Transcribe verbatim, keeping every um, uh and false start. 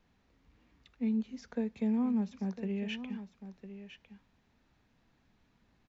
индийское кино на смотрешке